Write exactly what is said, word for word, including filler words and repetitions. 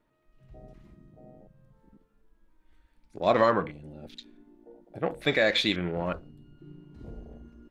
A lot of armor gain left. I don't think I actually even want